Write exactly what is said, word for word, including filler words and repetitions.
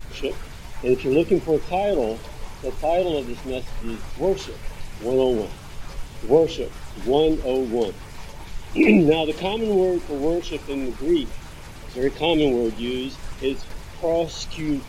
So, and if you're looking for a title, the title of this message is Worship one oh one. Worship one oh one. Now, the common word for worship in the Greek, very common word used, is proskuneo.